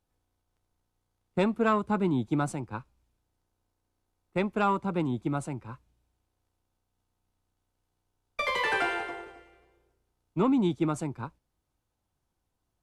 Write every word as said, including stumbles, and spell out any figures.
天ぷらを食べに行きませんか？天ぷらを食べに行きませんか？飲みに行きませんか？